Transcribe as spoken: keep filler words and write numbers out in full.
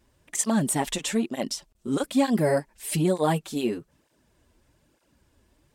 Six months after treatment. Look younger, feel like you.